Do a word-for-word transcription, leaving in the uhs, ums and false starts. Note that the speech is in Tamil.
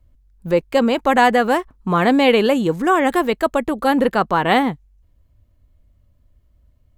வெக்கமே படாதவ மணமேடைல எவ்ளோ அழகா வெக்கப்பட்டு உக்காந்துருக்கா பாரேன்.